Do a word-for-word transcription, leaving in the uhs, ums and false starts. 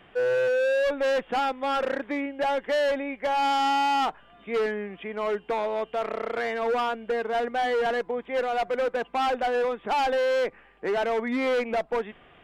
Gol de San Martín de Angélica. Quien llenó el todoterreno, Wander de Almeida. Le pusieron la pelota a espalda de González. Le ganó bien la posición.